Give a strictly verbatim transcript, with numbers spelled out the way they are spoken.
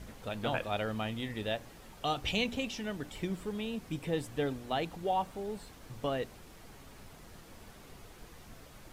Glad, no, glad I reminded you to do that. Uh, pancakes are number two for me because they're like waffles, but